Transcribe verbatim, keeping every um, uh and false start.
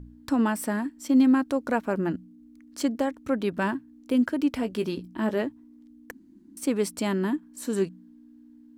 थमासआ चिनेमाट'ग्राफारमोन, सिद्धार्थ प्रदीपआ देंखो दिथागिरि आरो सेबेस्टियानआ सुजुगिरि।